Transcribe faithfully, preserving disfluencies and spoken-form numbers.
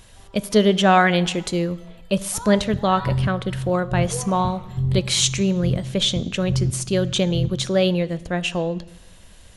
It stood ajar an inch or two, its splintered lock accounted for by a small but extremely efficient jointed steel jimmy which lay near the threshold.